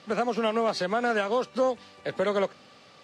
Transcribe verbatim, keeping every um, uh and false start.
Empezamos una nueva semana de agosto. Espero que los